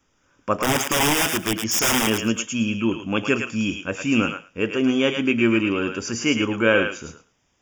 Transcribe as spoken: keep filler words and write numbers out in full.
Потому что у меня тут эти самые значки идут, матерки. Афина, это не я тебе говорила, это соседи ругаются.